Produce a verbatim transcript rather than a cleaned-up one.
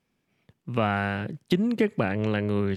Và chính các bạn là người